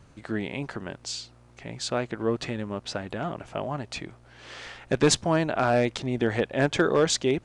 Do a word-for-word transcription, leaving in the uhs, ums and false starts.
degree increments. Okay, so I could rotate him upside down if I wanted to. At this point, I can either hit enter or escape.